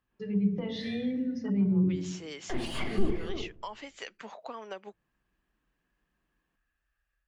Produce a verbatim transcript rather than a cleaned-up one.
Vous avez des tagines, vous avez Oui, des c'est c'est beaucoup plus riche. En fait, pourquoi on a beaucoup